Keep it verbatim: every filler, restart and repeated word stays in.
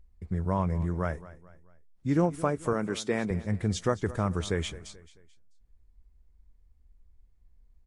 Me wrong and you right. You don't fight for understanding and constructive conversations.